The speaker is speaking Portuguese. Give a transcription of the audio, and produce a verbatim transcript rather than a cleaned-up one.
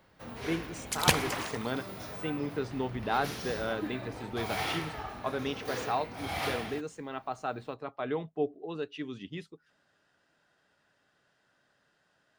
bem estável essa semana, sem muitas novidades uh, dentre esses dois ativos. Obviamente, com essa alta que eles tiveram desde a semana passada, isso atrapalhou um pouco os ativos de risco.